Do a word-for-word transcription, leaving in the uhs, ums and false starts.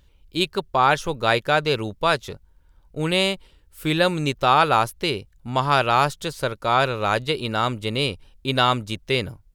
इक पार्श्व गायिका दे रूपा च, उ'नें फिल्म निताल आस्तै महाराश्ट्र सरकार राज्य इनाम जनेह् इनाम जित्ते न।